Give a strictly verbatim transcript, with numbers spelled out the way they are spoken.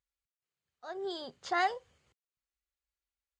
언니, 짠?